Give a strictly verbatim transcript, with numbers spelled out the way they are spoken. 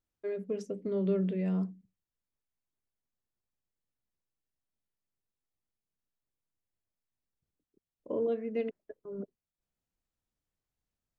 Görme fırsatın olurdu ya. Olabilir.